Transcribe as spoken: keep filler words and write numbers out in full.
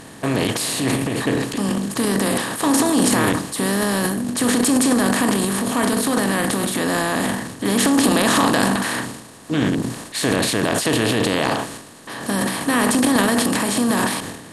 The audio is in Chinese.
没趣。嗯，对对对，放松一下，觉得就是静静的看着一幅画就坐在那儿，就觉得人生挺美好的。嗯，是的，是的，确实是这样。嗯，那今天聊得挺开心的。